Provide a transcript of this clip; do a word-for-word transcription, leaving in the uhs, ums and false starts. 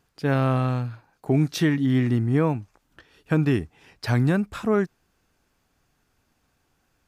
자, 공칠이일 님이요. 현디, 작년 팔월